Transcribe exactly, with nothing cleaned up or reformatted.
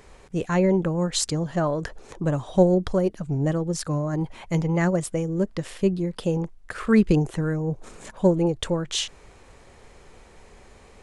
The iron door still held, but a whole plate of metal was gone, and now as they looked a figure came creeping through, holding a torch.